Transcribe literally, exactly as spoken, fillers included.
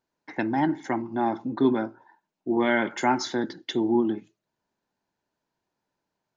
The men from North Gouba were transferred to Woolwich.